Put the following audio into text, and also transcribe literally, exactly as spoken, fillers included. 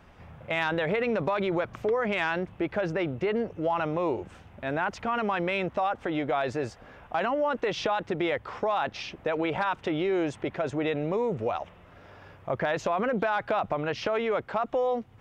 and they're hitting the buggy whip forehand because they didn't want to move. And that's kind of my main thought for you guys is, I don't want this shot to be a crutch that we have to use because we didn't move well. Okay, so I'm going to back up. I'm going to show you a couple